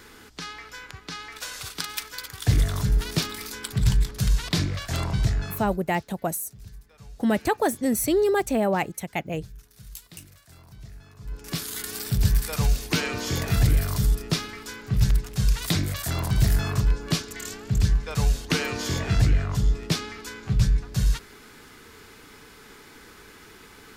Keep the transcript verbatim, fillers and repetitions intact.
Fa guda takwas, kuma takwas ɗin sun yi mata yawa ita kaɗai.